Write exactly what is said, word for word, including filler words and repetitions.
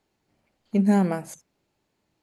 Y nada más.